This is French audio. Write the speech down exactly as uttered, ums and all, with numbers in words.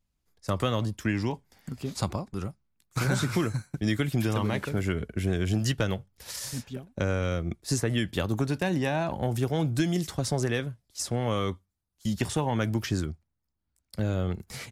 C'est un peu un ordi de tous les jours. Ok. Sympa déjà. Non, c'est cool. Une école qui me donne un Mac, je, je, je ne dis pas non. Il y a eu pire. Euh, c'est ça, il y a eu pire. Donc au total, il y a environ deux mille trois cents élèves qui, sont, euh, qui, qui reçoivent un MacBook chez eux. Euh,